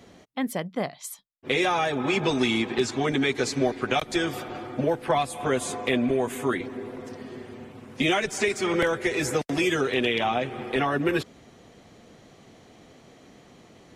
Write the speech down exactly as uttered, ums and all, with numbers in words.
and said this. A I, we believe, is going to make us more productive, more prosperous, and more free. The United States of America is the leader in A I, and our administration